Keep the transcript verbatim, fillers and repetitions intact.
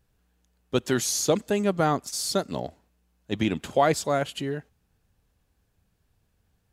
But there's something about Sentinel. They beat them twice last year.